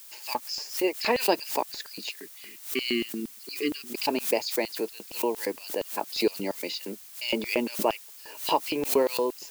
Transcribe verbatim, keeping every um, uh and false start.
fox, kind of like a fox creature, and you end up becoming best friends with a little robot that helps you on your mission, and you end up like hopping worlds,